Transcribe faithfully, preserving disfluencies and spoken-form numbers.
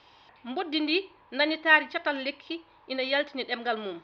mboddindi nanitaari catal lekki ina yaltini ɗemgal mum